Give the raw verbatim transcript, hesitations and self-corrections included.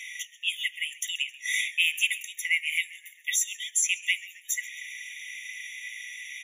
en la prehistoria. Eh, tiene un coste de diez euros por persona, siempre cuando se